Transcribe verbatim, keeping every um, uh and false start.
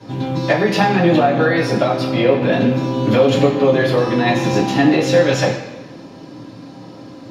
Every time a new library is about to be open, Village Book Builders organizes a ten-day service